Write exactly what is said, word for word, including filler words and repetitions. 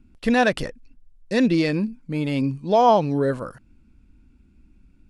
Connecticut. Indian, meaning long river.